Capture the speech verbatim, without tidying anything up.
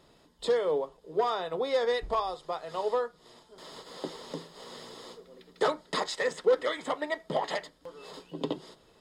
two, one. We have hit pause button. Over. Don't touch this. We're doing something important.